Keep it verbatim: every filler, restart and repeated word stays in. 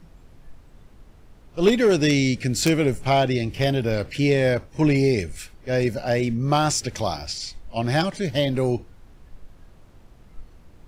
The leader of the Conservative Party in Canada, Pierre Poilievre, gave a masterclass on how to handle